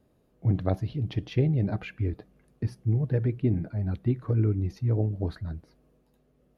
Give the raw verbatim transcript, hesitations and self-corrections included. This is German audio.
Und was sich in Tschetschenien abspielt, ist nur der Beginn einer Dekolonisierung Russlands.